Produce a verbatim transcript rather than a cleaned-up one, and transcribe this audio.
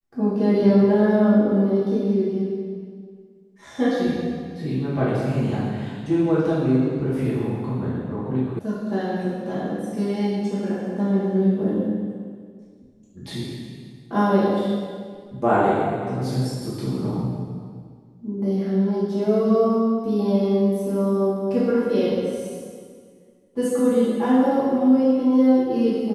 Como que haría una, un equilibrio. Sí, sí, me parece genial. Yo igual también prefiero comer el brócoli crudo. Total, total. Es que el chocolate también es muy bueno. Sí, A ver, vale, entonces tu turno. déjame yo pienso, ¿qué prefieres? ¿Descubrir algo muy genial y